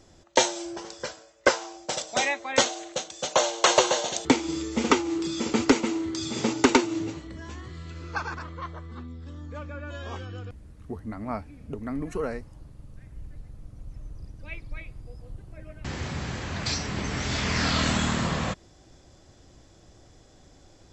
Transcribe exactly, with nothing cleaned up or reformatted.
Ui, nắng mà, đúng nắng đúng chỗ đấy.